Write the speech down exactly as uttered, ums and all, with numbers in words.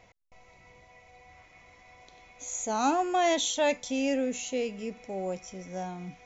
самая шокирующая гипотеза